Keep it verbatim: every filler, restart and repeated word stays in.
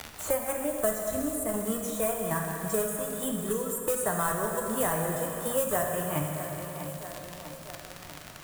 शहर में पश्चिमी संगीत शैलियाँ जैसे कि ब्लूज के समारोह भी आयोजित किए जाते हैं।